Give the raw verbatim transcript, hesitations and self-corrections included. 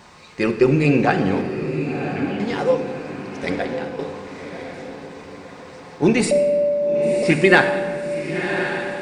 Tiene usted un engaño. Engañado. Está engañado. Un disciplinar.